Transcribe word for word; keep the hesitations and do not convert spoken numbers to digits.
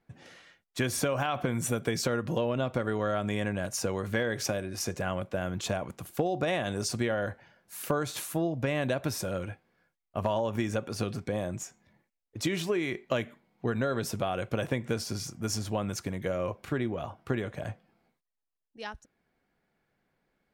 just so happens that they started blowing up everywhere on the internet. So we're very excited to sit down with them and chat with the full band. This will be our first full band episode of all of these episodes with bands. It's usually like we're nervous about it, but I think this is this is one that's going to go pretty well, pretty okay. Yeah.